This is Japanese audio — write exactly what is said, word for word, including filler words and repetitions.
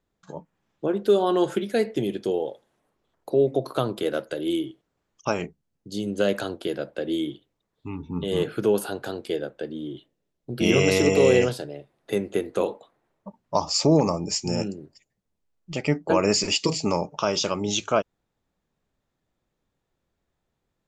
か？割とあの振り返ってみると、広告関係だったり、はい。人材関係だったり、うん、うん、うん。えー不動産関係だったり、本当いろんな仕事をやりましええたね。転々と。あ、そうなんですね。うん。じゃあ結構なんあれですね。一つの会社が短い。